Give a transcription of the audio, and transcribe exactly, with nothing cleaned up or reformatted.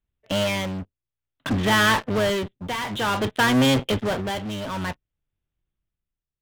And that was that job assignment is what led me on my